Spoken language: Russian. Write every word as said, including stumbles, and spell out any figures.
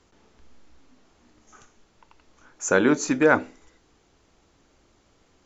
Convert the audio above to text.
салют себя